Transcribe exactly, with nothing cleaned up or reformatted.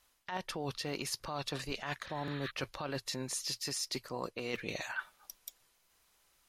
Atwater is part of the Akron Metropolitan Statistical Area.